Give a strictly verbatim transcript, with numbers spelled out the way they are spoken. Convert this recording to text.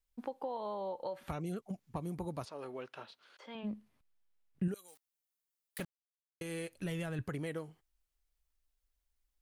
un poco off. Para mí, un, para mí un poco pasado de vueltas. Sí. Luego, creo que la idea del primero